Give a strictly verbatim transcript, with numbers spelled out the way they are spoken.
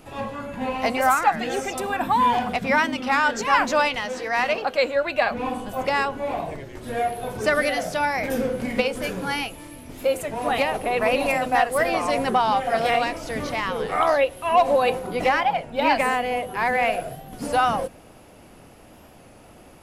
And your arms. Stuff that you can do at home. If you're on the couch, yeah. come join us. You ready? Okay, here we go. Let's go. So we're going to start basic plank. Basic plank. Yep, okay, right here, but we're ball. using the ball for a little okay. extra challenge. All right. Oh, boy. You got it? Yes. You got it. All right. So